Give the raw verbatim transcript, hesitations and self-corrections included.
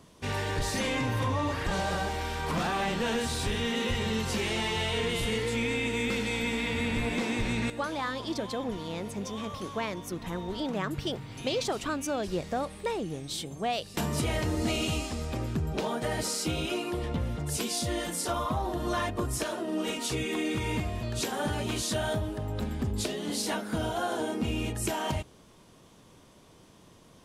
幸福和快乐世界结局。光良一九九五年曾经和品冠组团无印良品，每一首创作也都耐人寻味。见你，我的心其实从来不曾离去，这一生只想和你在。